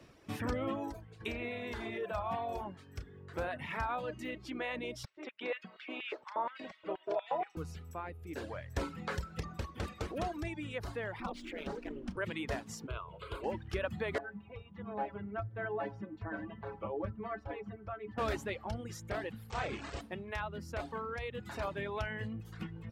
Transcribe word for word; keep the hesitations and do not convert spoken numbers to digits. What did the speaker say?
through it all. But how did you manage to get pee on the wall? It was five feet away. Well, maybe if their house trains can remedy that smell, we'll get a bigger cage and liven up their lives in turn. But with more space and bunny toys, they only started fighting, and now they're separated till they learn.